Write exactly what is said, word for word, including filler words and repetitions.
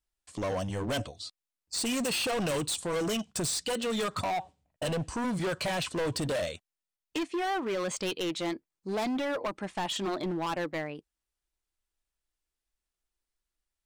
flow on your rentals. See the show notes for a link to schedule your call and improve your cash flow today. If you're a real estate agent, lender, or professional in Waterbury,